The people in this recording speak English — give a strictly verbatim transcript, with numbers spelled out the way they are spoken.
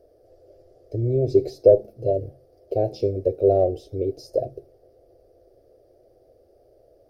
The music stopped then, catching the clown's mid-step.